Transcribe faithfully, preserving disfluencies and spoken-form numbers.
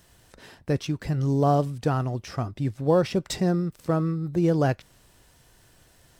that you can love Donald Trump. You've worshipped him from the election.